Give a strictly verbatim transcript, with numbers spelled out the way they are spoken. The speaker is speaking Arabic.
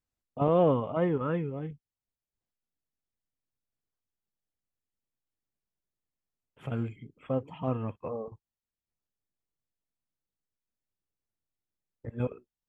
اه، ايوه ايوه ايوه. فال- فاتحرك اه. اللي هو-